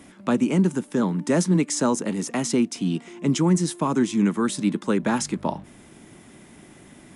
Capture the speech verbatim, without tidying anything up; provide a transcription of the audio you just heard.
By the end of the film, Desmond excels at his S A T and joins his father's university to play basketball.